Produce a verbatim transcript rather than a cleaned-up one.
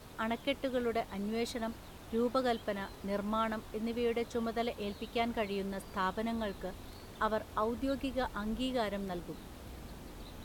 അണക്കെട്ടുകളുടെ അന്വേഷണം, രൂപകൽപ്പന, നിർമ്മാണം എന്നിവയുടെ ചുമതല ഏൽപ്പിക്കാൻ കഴിയുന്ന സ്ഥാപനങ്ങൾക്ക് അവർ ഔദ്യോഗിക അംഗീകാരം നൽകും.